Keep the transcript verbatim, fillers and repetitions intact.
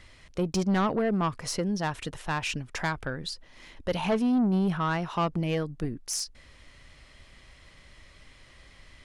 They did not wear moccasins after the fashion of trappers, but heavy knee-high hobnailed boots.